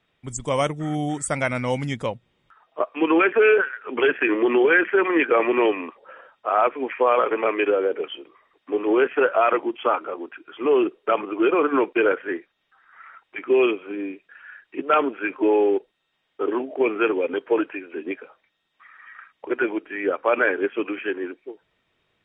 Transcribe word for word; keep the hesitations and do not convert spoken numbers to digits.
mudziko wavari kusangana nawo munyika umu? Munhu wese blessing, munhu wese munyika munomu haasi kufara nemamiriro akaita zvinhu. Munhu wese ari kutsvaga kuti zvino dambudziko iro rinopera sei, because idambudziko riri kukonzerwa nepolitics dzenyika, kwete kuti hapana here solution iripo.